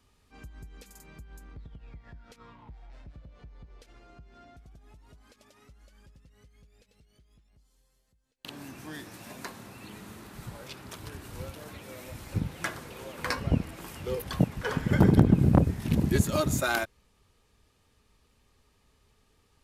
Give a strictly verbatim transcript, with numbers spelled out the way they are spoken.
Look, this other side.